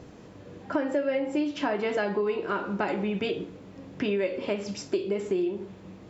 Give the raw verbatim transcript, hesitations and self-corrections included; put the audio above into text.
Conservancy charges are going up but rebate period has stayed the same